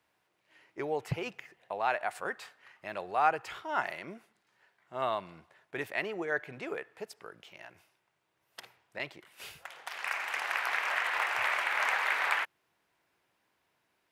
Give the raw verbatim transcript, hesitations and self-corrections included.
It will take a lot of effort and a lot of time, um, but if anywhere can do it, Pittsburgh can. Thank you.